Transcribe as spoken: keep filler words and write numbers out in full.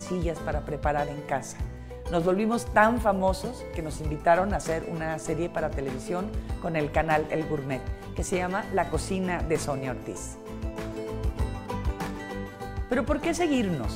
sillas para preparar en casa. Nos volvimos tan famosos que nos invitaron a hacer una serie para televisión con el canal El Gourmet, que se llama La Cocina de Sonia Ortiz. ¿Pero por qué seguirnos?